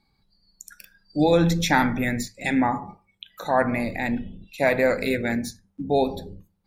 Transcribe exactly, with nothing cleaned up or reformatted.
World champions Emma Cairney and Cadel Evans both